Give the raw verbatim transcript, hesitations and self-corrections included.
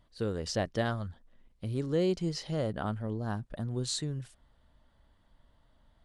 So they sat down, and he laid his head on her lap and was soon